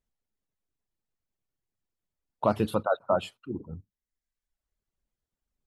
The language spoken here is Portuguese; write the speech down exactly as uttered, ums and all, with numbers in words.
Quarteto Fantástico, eu acho tudo.